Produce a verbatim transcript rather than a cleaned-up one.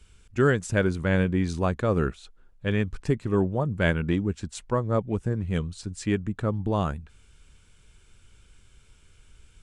Durrance had his vanities like others, and in particular one vanity which had sprung up within him since he had become blind.